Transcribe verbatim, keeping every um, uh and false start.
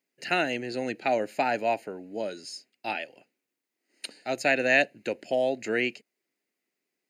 At the time, his only Power Five offer was Iowa. Outside of that, DePaul, Drake,